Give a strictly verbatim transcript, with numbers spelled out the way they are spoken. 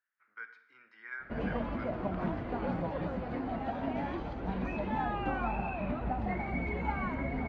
But in the end, you...